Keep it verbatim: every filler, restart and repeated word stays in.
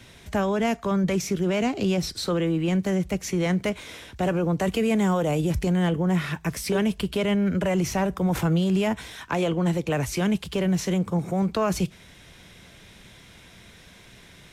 Ahora con Daisy Rivera, ella es sobreviviente de este accidente, para preguntar qué viene ahora. Ellas tienen algunas acciones que quieren realizar como familia, hay algunas declaraciones que quieren hacer en conjunto, así